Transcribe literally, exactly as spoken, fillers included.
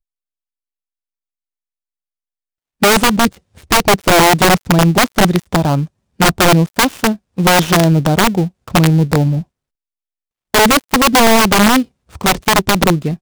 «Может быть, в пятницу мы идем с моим гостем в ресторан», — напомнил Саша, выезжая на дорогу к моему дому. «А ведь сегодня я домой, в квартиру подруги.